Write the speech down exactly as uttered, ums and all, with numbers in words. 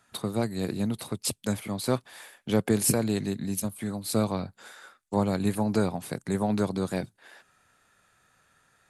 autre vague, il y a, il y a un autre type d'influenceurs. J'appelle ça les, les, les influenceurs, euh, voilà, les vendeurs en fait, les vendeurs de rêves.